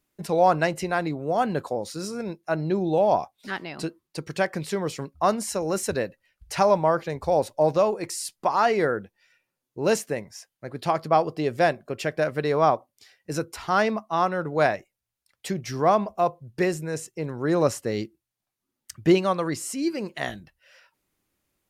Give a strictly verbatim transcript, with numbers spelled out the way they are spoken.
into law in nineteen ninety-one, Nicole. So this isn't a new law. Not new. To, to protect consumers from unsolicited telemarketing calls, although expired listings, like we talked about with the event, go check that video out, is a time-honored way to drum up business in real estate. Being on the receiving end